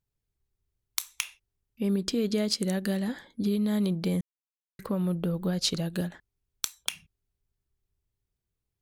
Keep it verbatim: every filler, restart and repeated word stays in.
Emiti egya kiragala girinaanidde ensiko omuddo ogwa kiragala.